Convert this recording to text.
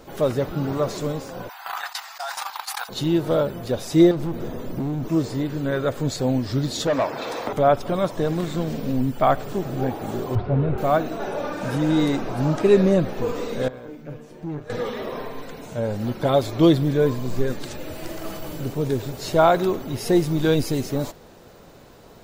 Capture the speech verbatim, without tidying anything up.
fazer acumulações de acervo, inclusive, né, da função jurisdicional. Na prática, nós temos um, um impacto, né, orçamentário de, de incremento é, da despesa. É, no caso, dois milhões e duzentos do Poder Judiciário e seis milhões e seiscentos